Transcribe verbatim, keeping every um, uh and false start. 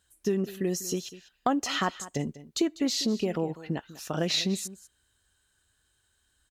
dünnflüssig und hat den typischen Geruch nach frischen